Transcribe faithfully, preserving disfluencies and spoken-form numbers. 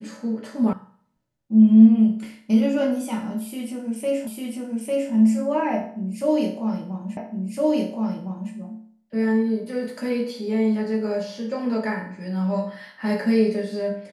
出出门儿。嗯，也就是说你想要去就是飞船去就是飞船之外，宇宙也逛一逛是吧？宇宙也逛一逛是吧？对啊，你就可以体验一下这个失重的感觉，然后还可以就是